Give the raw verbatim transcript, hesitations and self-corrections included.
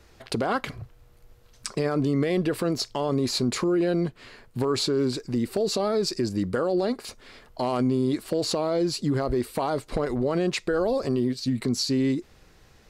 to back. And the main difference on the Centurion versus the full size is the barrel length. On the full size, you have a five point one inch barrel, and you, you can see